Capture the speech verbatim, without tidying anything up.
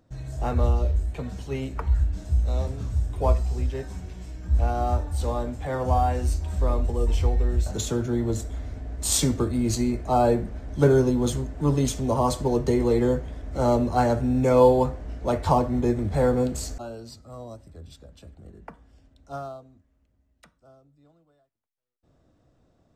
I'm a complete um, quadriplegic, uh, so I'm paralyzed from below the shoulders. The surgery was super easy. I literally was re released from the hospital a day later. Um, I have no like cognitive impairments. As, oh, I think I just got checkmated. Um, um, the only way I